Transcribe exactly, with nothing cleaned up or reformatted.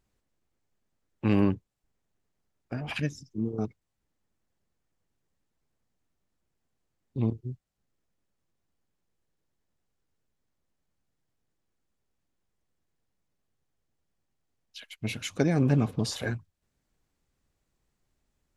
امم أنا حاسس إن- مم. مش الشكشوكة دي عندنا في مصر يعني.